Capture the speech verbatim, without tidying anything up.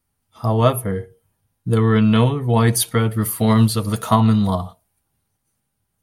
However, there were no widespread reforms of the common law.